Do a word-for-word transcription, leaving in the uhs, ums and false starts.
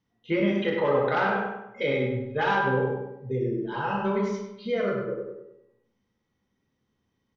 tienes que colocar el dado del lado izquierdo.